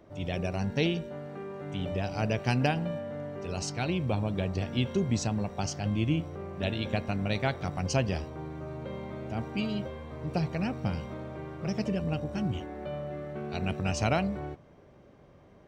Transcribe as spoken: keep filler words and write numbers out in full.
Tidak ada rantai, tidak ada kandang. Jelas sekali bahwa gajah itu bisa melepaskan diri dari ikatan mereka kapan saja. Tapi entah kenapa mereka tidak melakukannya. Karena penasaran,